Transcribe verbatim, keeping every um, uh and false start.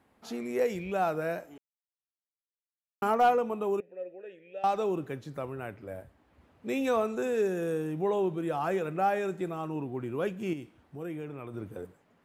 ஆட்சியிலேயே இல்லாத நாடாளுமன்ற உறுப்பினர் கூட இல்லாத ஒரு கட்சி தமிழ்நாட்டில் நீங்கள் வந்து இவ்வளவு பெரிய ஆயிரம் ரெண்டாயிரத்தி நானூறு கோடி ரூபாய்க்கு முறைகேடு நடந்திருக்காது.